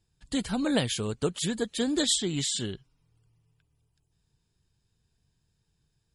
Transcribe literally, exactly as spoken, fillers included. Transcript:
对他们来说都值得真的试一试。